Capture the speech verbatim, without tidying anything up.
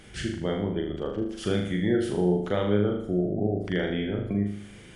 uscit mai mult decât atât, să închiriez o cameră cu o pianină.